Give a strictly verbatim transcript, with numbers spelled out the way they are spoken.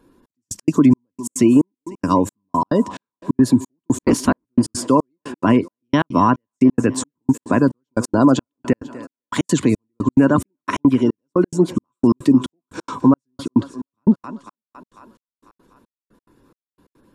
dieses Trikot die Nummer zehn darauf malt und wir es im Foto festhalten, diese Story, weil er war der Zähler der Zukunft bei der deutschen Nationalmannschaft. Der, der Pressesprecher der Grünen hat davon eingeredet, er soll das nicht machen, mit dem Druck und was nicht. Und